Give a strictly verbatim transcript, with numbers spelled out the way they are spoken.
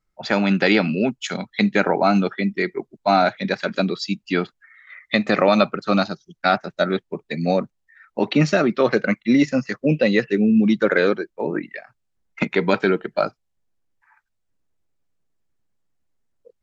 O sea, aumentaría mucho. Gente robando, gente preocupada, gente asaltando sitios, gente robando a personas a sus casas, tal vez por temor. O quién sabe, y todos se tranquilizan, se juntan y hacen un murito alrededor de todo y ya. Que pase lo que pase.